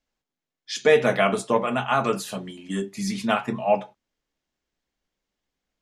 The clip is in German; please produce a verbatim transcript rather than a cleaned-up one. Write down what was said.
Später gab es dort eine Adelsfamilie, die sich nach dem Ort